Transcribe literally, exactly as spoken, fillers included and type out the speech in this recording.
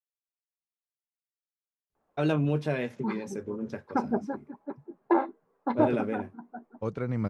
Hablan muchas estupideces por muchas cosas, así que vale la pena. Otra animación